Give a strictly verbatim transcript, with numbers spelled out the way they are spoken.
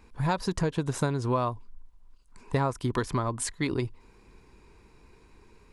Perhaps a touch of the sun as well. The housekeeper smiled discreetly.